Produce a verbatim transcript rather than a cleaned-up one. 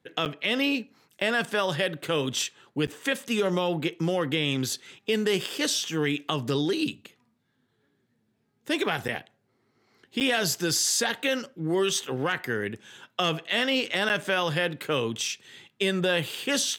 of any N F L head coach with fifty or more, more games in the history of the league. Think about that. He has the second worst record of any N F L head coach in the history